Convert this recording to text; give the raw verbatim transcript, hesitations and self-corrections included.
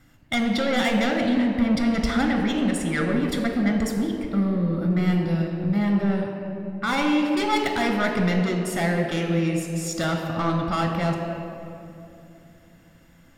And Julia, I know that you have been doing a ton of reading this year. What do you have to recommend this week? Oh, Amanda, Amanda. I feel like I've recommended Sarah Gailey's stuff on the podcast